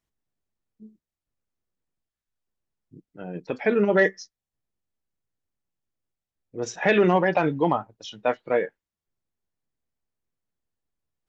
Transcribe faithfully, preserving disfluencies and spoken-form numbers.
آه، طب حلو ان هو بعيد. بس حلو ان هو بعيد عن الجمعه حتى عشان تعرف تريح.